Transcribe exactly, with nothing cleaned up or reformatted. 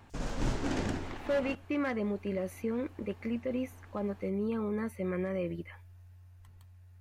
Fue víctima de mutilación de clítoris cuando tenía una semana de vida.